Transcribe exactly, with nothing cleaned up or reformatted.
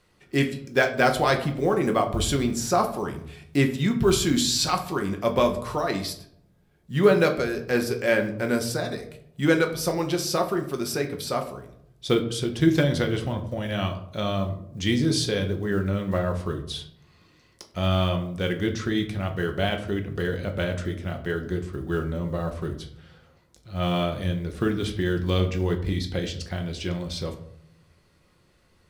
If that, that's why I keep warning about pursuing suffering. If you pursue suffering above Christ, you end up as an, an ascetic. You end up as someone just suffering for the sake of suffering. So, so two things I just want to point out. Um, Jesus said that we are known by our fruits. Um, that a good tree cannot bear bad fruit, a, bear, a bad tree cannot bear good fruit. We are known by our fruits. Uh, and the fruit of the Spirit, love, joy, peace, patience, kindness, gentleness, self